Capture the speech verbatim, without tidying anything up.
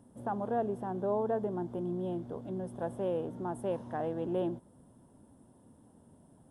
Estamos realizando obras de mantenimiento en nuestras sedes más cerca de Belén,